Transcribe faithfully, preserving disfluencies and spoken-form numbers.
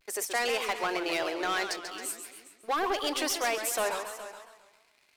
because Australia had one in the early nineties. Why were interest rates so high?